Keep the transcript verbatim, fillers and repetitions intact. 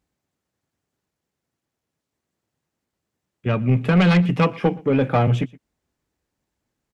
Ya muhtemelen kitap çok böyle karmaşık